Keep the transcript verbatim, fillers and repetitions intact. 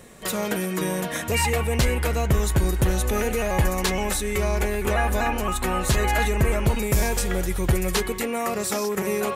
También bien, te hacía venir cada dos por tres. Peleábamos y arreglábamos con sex. Ayer me llamó mi ex y me dijo que el novio que tiene ahora es aburrido.